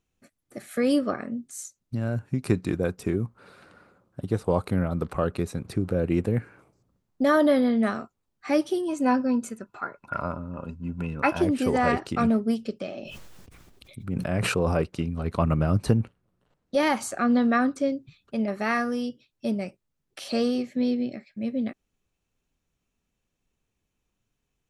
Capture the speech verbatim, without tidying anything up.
The free ones. Yeah, you could do that too. I guess walking around the park isn't too bad either. No, no, no, no. Hiking is not going to the park. Oh, you mean I can do actual that hiking? on a weekday. You mean actual hiking, like on a mountain? Yes, on the mountain, in the valley, in a cave, maybe. Okay, maybe not.